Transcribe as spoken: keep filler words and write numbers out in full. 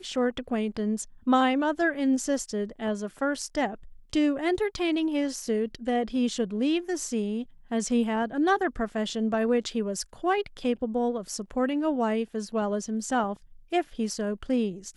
short acquaintance, my mother insisted, as a first step to entertaining his suit, that he should leave the sea, as he had another profession by which he was quite capable of supporting a wife as well as himself, if he so pleased.